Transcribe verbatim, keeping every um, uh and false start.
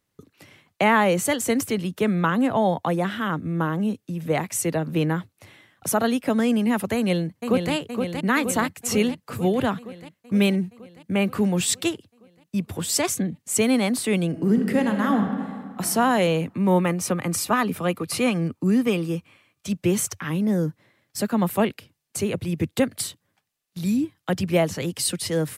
Er selv selvstændig gennem mange år, og jeg har mange iværksættervenner. Og så er der lige kommet en ind her fra Daniel. Goddag, goddag. Nej tak til kvoter, men man kunne måske i processen sende en ansøgning uden køn og navn, og så øh, må man som ansvarlig for rekrutteringen udvælge de bedst egnede. Så kommer folk til at blive bedømt lige, og de bliver altså ikke sorteret